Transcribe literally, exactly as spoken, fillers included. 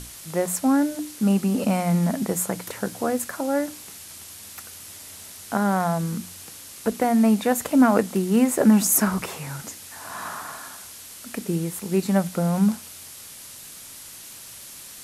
this one, maybe in this like turquoise color. Um, but then they just came out with these, and they're so cute. Look at these, Legion of Boom.